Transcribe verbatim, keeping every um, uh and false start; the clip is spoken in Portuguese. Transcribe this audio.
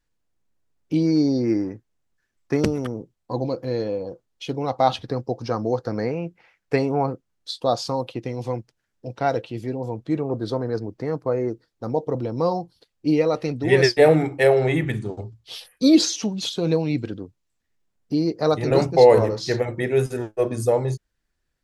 E tem alguma. É, chega uma parte que tem um pouco de amor também. Tem uma situação que tem um, vamp- um cara que vira um vampiro e um lobisomem ao mesmo tempo, aí dá mó problemão. E ela tem Ele duas. é um, é um híbrido Isso, isso, ele é um híbrido. E ela e tem duas não pode, porque pistolas. vampiros e lobisomens